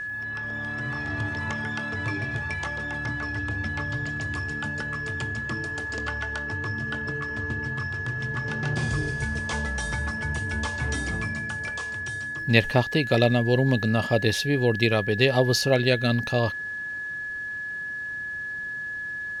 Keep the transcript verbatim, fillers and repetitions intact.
Ներքախտի գալանավորումը կնախադեсվի, որ դիրապետի ավստրալիական քաղաք